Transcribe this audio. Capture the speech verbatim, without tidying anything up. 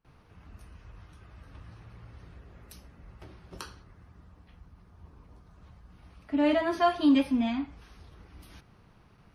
黒色の商品ですね。